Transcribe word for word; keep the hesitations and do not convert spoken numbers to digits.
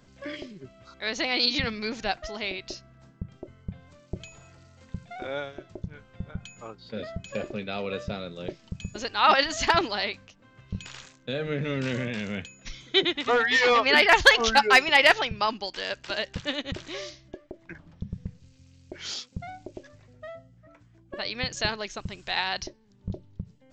I was saying I need you to move that plate. Uh, uh, oh, that's definitely not what it sounded like. Was it not what it sounded like? For real. I mean, I definitely, I mean, I definitely mumbled it, but. That even it sounded like something bad.